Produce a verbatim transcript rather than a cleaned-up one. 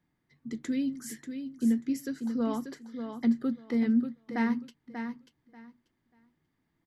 the twigs, the twigs in a piece of cloth, cloth and put them, and put them back, back, back.